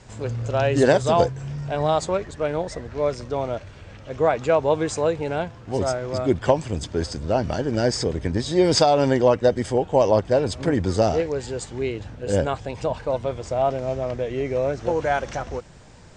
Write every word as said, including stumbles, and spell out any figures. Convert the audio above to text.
with today's result. And last week it's been awesome. The guys have done a, a great job, obviously, you know. Well, so, it's, it's a good confidence booster today, mate, in those sort of conditions. You ever sailed anything like that before, quite like that? It's pretty bizarre. It was just weird. It's yeah. nothing like I've ever sailed, and I don't know about you guys. Pulled out a couple of